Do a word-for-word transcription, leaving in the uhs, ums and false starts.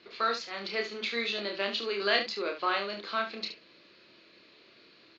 First, and his intrusion eventually led to a violent confrontation.